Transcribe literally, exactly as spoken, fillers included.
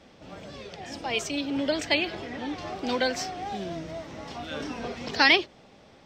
spicy noodles खाइए, noodles खाने